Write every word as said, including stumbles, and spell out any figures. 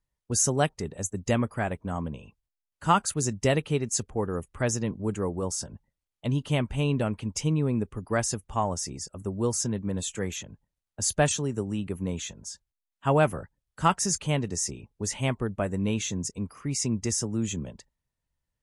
was selected as the Democratic nominee. Cox was a dedicated supporter of President Woodrow Wilson, and he campaigned on continuing the progressive policies of the Wilson administration, especially the League of Nations. However, Cox's candidacy was hampered by the nation's increasing disillusionment